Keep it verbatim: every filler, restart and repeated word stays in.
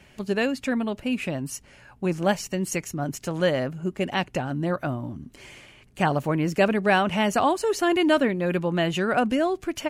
to those terminal patients with less than six months to live who can act on their own. California's Governor Brown has also signed another notable measure, a bill protecting